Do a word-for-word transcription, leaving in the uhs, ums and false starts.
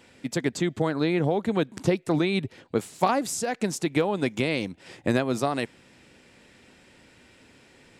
He took a two-point lead. Holcomb would take the lead with five seconds to go in the game, and that was on a